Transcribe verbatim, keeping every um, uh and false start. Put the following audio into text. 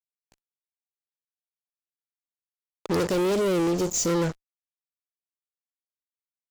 Многомерная медицина.